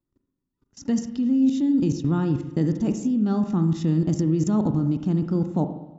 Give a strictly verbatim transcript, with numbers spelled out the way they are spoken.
Speculation is rife that the taxi malfunctioned as a result of a mechanical fault.